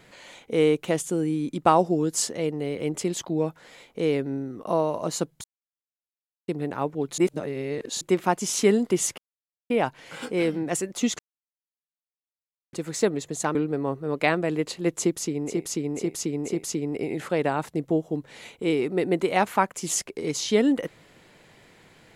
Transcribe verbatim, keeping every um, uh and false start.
øh, kastet i, i baghovedet af en, af en tilskuer, øh, og, og så simpelthen afbrudt lidt. Øh, så det er faktisk sjældent, det sker. Øh, altså tysk til for eksempel, hvis man samler, man må, man må gerne være lidt, lidt tipsy en, tipsy en, tipsy en, tipsy en, en fredag aften i Bochum. Øh, men, men det er faktisk øh, sjældent, at